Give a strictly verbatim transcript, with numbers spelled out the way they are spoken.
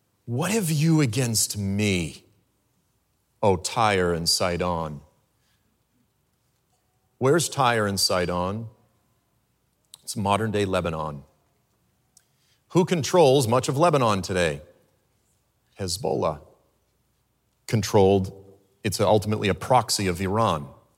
What have you against me, O Tyre and Sidon? Where's Tyre and Sidon? It's modern-day Lebanon. Who controls much of Lebanon today? Hezbollah controlled, it's ultimately a proxy of Iran.